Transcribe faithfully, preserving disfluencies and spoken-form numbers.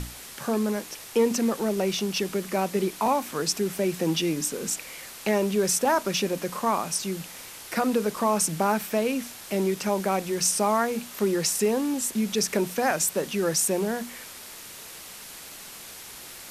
permanent, intimate relationship with God that he offers through faith in Jesus. And you establish it at the cross. You come to the cross by faith and you tell God you're sorry for your sins. You just confess that you're a sinner.